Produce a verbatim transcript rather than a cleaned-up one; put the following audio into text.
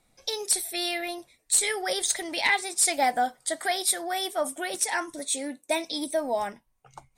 Interfering, two waves can be added together to create a wave of greater amplitude than either one.